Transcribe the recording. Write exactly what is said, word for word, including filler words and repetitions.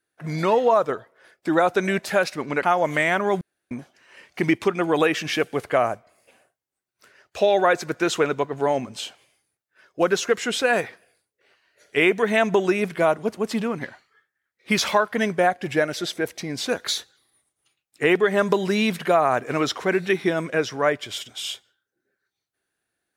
No other throughout the New Testament when it, how a man or a woman can be put in a relationship with God. Paul writes of it this way in the book of Romans. What does Scripture say? Abraham believed God. What, what's he doing here? He's hearkening back to Genesis fifteen six. Abraham believed God, and it was credited to him as righteousness.